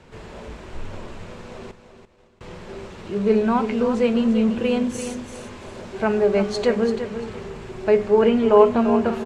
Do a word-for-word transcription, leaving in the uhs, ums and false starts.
You will not lose any nutrients from the vegetable by pouring lot amount of